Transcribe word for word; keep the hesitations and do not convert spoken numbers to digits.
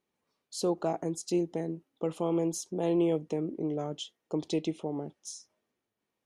Soca and Steel Pen performance many of them in large, competitive formats.